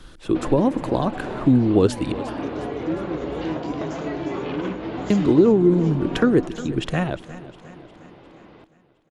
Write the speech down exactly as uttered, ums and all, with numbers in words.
So twelve o'clock? Who was the... in the little room in the turret that he was to have.